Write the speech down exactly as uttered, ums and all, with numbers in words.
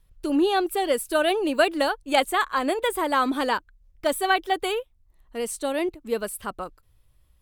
तुम्ही आमचं रेस्टॉरंट निवडलं याचा आनंद झाला आम्हाला. कसं वाटलं ते? रेस्टॉरंट व्यवस्थापक